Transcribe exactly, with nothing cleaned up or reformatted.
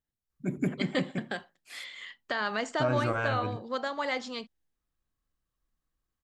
Tá, mas tá Tá bom joia, então. Evelyn. Vou dar uma olhadinha